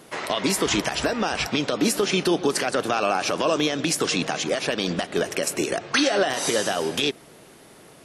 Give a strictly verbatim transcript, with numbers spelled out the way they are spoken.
A biztosítás nem más, mint a biztosító kockázatvállalása valamilyen biztosítási esemény bekövetkeztére. Ilyen lehet például gép